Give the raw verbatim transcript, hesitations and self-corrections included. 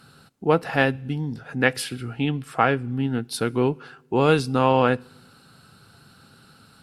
What had been next to him five minutes ago was now at